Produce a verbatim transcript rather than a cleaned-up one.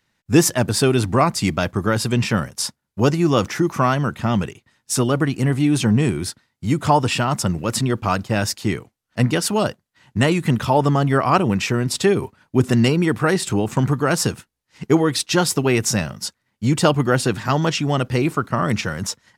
This episode is brought to you by Progressive Insurance. Whether you love true crime or comedy, celebrity interviews or news, you call the shots on what's in your podcast queue. And guess what? Now you can call them on your auto insurance too with the Name Your Price tool from Progressive. It works just the way it sounds. You tell Progressive how much you want to pay for car insurance,